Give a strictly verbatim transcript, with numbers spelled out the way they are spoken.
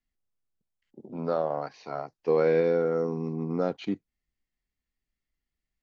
No, esatto, è una città